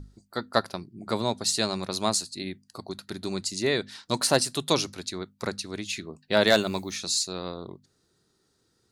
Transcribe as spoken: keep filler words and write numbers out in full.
как, как там, говно по стенам размазать и какую-то придумать идею. Но, кстати, тут тоже против, противоречиво. Я реально могу сейчас... Э,